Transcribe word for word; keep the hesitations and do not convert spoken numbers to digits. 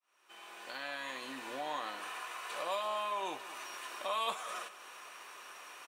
Dang, you won. Oh! Oh!